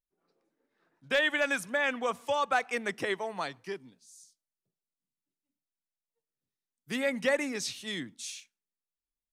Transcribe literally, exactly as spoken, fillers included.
David and his men were far back in the cave. Oh my goodness. The En Gedi is huge.